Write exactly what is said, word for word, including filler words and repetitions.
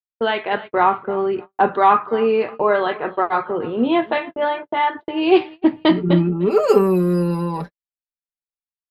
like a broccoli, a broccoli, or like a broccolini if I'm feeling fancy. Ooh.